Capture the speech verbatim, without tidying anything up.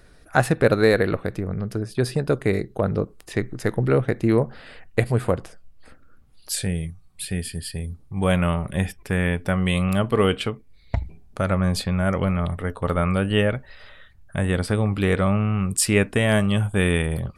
hace perder el objetivo, ¿no? Entonces yo siento que cuando se, se cumple el objetivo es muy fuerte. Sí, sí, sí, sí. Bueno, este también aprovecho para mencionar, bueno, recordando ayer, ayer se cumplieron siete años de,